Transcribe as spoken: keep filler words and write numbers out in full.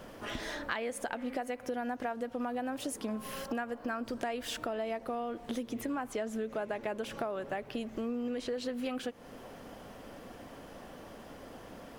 A jest to aplikacja, która naprawdę pomaga nam wszystkim, nawet nam tutaj w szkole jako legitymacja zwykła taka do szkoły, tak? I myślę, że większość